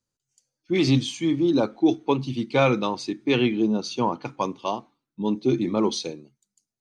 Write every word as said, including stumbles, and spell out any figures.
Puis il suivit la cour pontificale dans ses pérégrinations à Carpentras, Monteux et Malaucène.